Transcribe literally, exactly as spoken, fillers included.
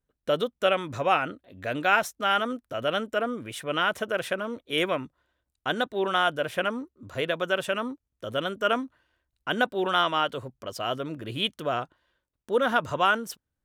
तदुत्तरं भवान् गङ्गास्नानं तदनन्तरं विश्वनाथदर्शनम् एवम् अन्नपूर्णादर्शनं भैरवदर्शनं तदनन्तरम् अन्नपूर्णामातुः प्रसादं गृहीत्वा पुनः भवान्